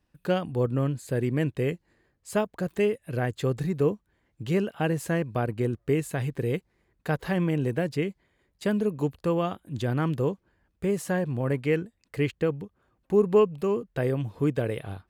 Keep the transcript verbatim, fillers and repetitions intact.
ᱠᱟᱜ ᱵᱚᱨᱱᱚᱱ ᱥᱟᱹᱨᱤ ᱢᱮᱱᱛᱮ ᱥᱟᱵ ᱠᱟᱛᱮ ᱨᱟᱭᱪᱚᱣᱫᱷᱩᱨᱤ ᱫᱚ ᱜᱮᱞᱟᱨᱮᱥᱟᱭ ᱵᱟᱨᱜᱮᱞ ᱯᱮ ᱥᱟᱹᱦᱤᱛ ᱨᱮ ᱠᱟᱛᱷᱟᱭ ᱢᱮᱱ ᱞᱮᱫᱟ ᱡᱮ ᱪᱚᱱᱫᱨᱚᱜᱩᱯᱛᱚᱣᱟᱜ ᱡᱟᱱᱟᱢ ᱫᱚ ᱯᱮᱥᱟᱭ ᱢᱚᱲᱮᱜᱮᱞ ᱠᱷᱨᱤᱥᱴᱚᱯᱩᱨᱵᱟᱵᱫᱚ ᱛᱟᱭᱚᱢ ᱦᱩᱭ ᱫᱟᱲᱮᱭᱟᱜᱼᱟ ᱾